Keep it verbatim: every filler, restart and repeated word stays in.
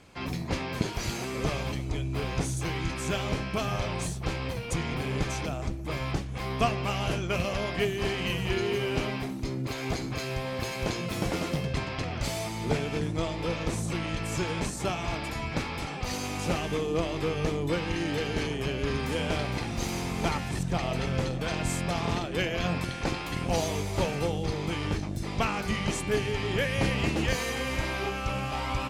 Running in the streets and parks, teenage life, but my love, yeah, yeah. Living on the streets is sad, travel all the way, yeah, yeah, yeah. Half as colored as my hair, all for holy by these days, yeah.